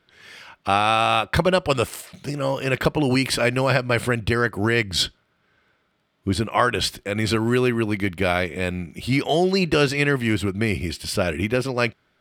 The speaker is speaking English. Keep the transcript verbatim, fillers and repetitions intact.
Uh, coming up on the, you know, in a couple of weeks, I know I have my friend Derek Riggs, who's an artist, and he's a really, really good guy, and he only does interviews with me, he's decided. He doesn't like